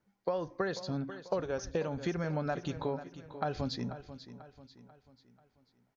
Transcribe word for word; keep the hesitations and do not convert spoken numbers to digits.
Paul Preston Orgaz era un firme monárquico alfonsino.